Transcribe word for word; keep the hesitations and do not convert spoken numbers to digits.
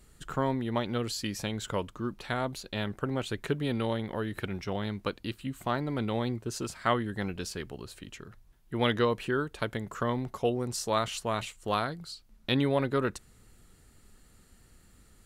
Chrome, you might notice these things called group tabs, and pretty much they could be annoying or you could enjoy them, but if you find them annoying, this is how you're going to disable this feature. You want to go up here, type in Chrome colon slash slash flags, and you want to go to